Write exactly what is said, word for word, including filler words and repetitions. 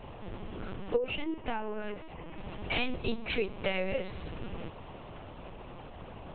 Ocean Towers and Etreat Terrace.